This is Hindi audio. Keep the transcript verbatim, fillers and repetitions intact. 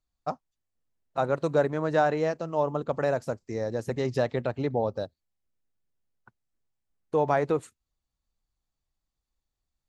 हाँ? अगर तो गर्मियों में जा रही है तो नॉर्मल कपड़े रख सकती है, जैसे कि एक जैकेट रख ली बहुत है। तो भाई तो